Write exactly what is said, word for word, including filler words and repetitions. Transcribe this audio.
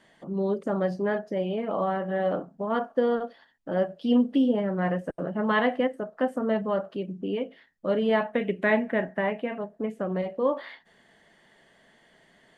वो समझना चाहिए। और अ, बहुत अ, कीमती है हमारा समय। हमारा क्या, सबका समय बहुत कीमती है। और ये आप पे डिपेंड करता है कि आप अपने समय को